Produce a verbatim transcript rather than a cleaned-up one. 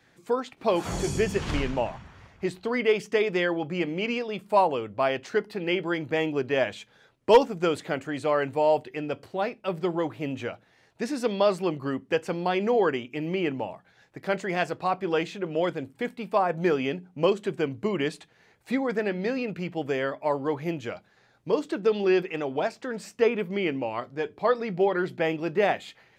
First pope to visit Myanmar. His three-day stay there will be immediately followed by a trip to neighboring Bangladesh. Both of those countries are involved in the plight of the Rohingya. This is a Muslim group that's a minority in Myanmar. The country has a population of more than fifty-five million, most of them Buddhist. Fewer than a million people there are Rohingya. Most of them live in a western state of Myanmar that partly borders Bangladesh.